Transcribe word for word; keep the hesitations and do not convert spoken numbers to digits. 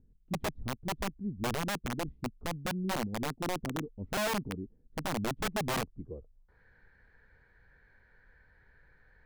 কিছু ছাত্রছাত্রী যেভাবে তাদের শিক্ষকদের নিয়ে মজা করে তাদের অসম্মান করে সেটা নিছকই বিরক্তিকর।